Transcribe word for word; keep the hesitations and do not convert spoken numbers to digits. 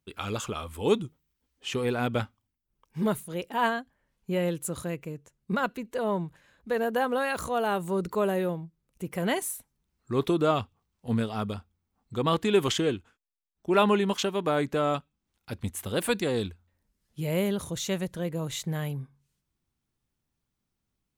מפריעה לך לעבוד? שואל אבא. מפריעה? יעל צוחקת. מה פתאום? בן אדם לא יכול לעבוד כל היום. תיכנס? לא תודה, אומר אבא. גמרתי לבשל. כולם עולים עכשיו הביתה. את מצטרפת, יעל? יעל חושבת רגע או שניים.